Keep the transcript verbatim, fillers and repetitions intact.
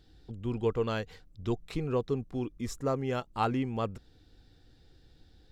দুর্ঘটনায় দক্ষিণ রতনপুর ইসলামিয়া আলিম মাদ্রাসা